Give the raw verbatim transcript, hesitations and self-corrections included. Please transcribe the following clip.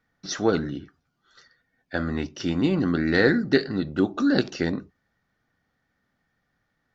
yettwali, am nekkini nemlal-d, neddukel akken.